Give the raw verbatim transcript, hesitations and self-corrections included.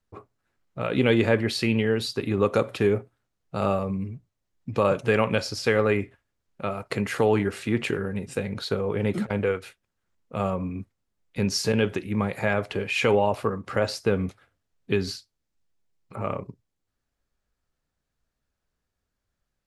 Uh, you know, you have your seniors that you look up to, um, but they don't necessarily uh, control your future or anything. So any kind of um, incentive that you might have to show off or impress them is um,